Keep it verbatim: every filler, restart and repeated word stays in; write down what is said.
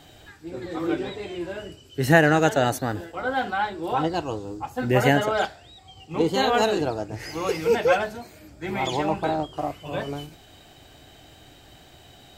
पिछारे नका छ आसमान पानी का रोज देसिया छ देसिया घर इधर का था वो यो ने खाना छ दिमे खराब खराब